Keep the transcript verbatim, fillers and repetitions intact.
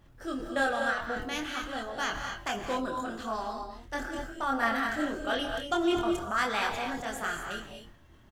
คือเดินลงมาปุ๊บแม่ทักเลยว่าแบบแต่งตัวเหมือนคนท้องแต่คือตอนนั้นนะคะคือหนูก็รีบต้องรีบออกจากบ้านแล้วเพราะมันจะสาย